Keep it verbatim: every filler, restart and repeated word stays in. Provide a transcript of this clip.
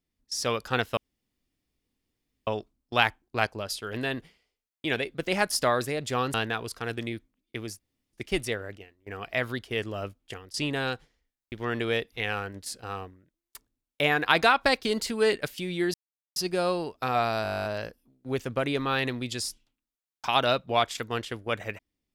So it kind of felt lack lackluster. And then, you know, they but they had stars. They had John Cena, and that was kind of the new. It was the kids era again. You know, every kid loved John Cena. People were into it, and um, and I got back into it a few years ago uh, with a buddy of mine, and we just caught up, watched a bunch of what had